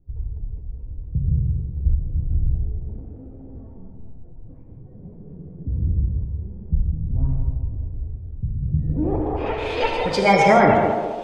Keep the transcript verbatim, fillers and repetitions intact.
What you guys doing?